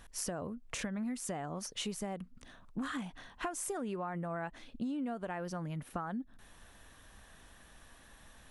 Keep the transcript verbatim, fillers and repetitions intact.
So, trimming her sails, she said, "Why, how silly you are, Nora. You know that I was only in fun."